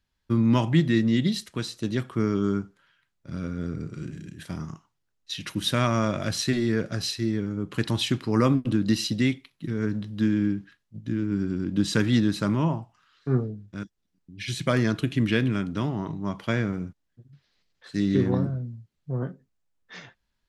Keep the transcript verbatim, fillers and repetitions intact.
morbide et nihiliste, quoi. C'est-à-dire que, euh, enfin, je trouve ça assez, assez euh, prétentieux pour l'homme de décider euh, de, de, de sa vie et de sa mort. Hmm. Euh, je sais pas, il y a un truc qui me gêne là-dedans, hein. Bon, après, euh, Tu c'est, vois, euh, ouais.